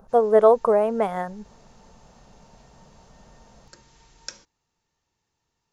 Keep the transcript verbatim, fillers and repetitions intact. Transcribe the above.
The Little Gray Man.